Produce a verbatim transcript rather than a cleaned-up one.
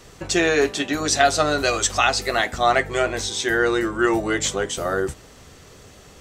To, to do is have something that was classic and iconic, not necessarily real witch like sorry.